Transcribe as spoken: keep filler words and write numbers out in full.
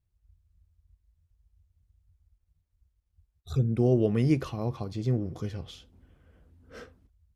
很多，我们一考要考接近五个小时。